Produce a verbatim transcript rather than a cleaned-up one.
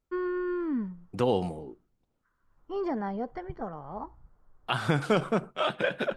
うーん。どう思う？いいんじゃない？やってみたら？あ